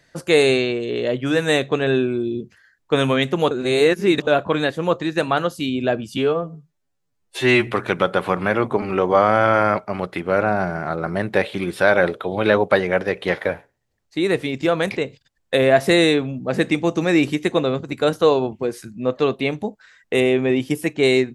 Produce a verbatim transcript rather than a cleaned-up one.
que ayuden eh, con el, con el movimiento motriz y la coordinación motriz de manos y la visión. Sí, porque el plataformero como lo va a motivar a, a la mente, a agilizar, al cómo le hago para llegar de aquí a acá. Sí, definitivamente. Eh, hace, hace tiempo tú me dijiste, cuando habíamos platicado esto, pues, en otro tiempo, eh, me dijiste que